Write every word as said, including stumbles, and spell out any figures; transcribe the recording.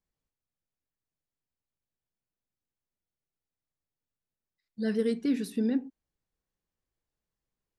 La vérité, je suis même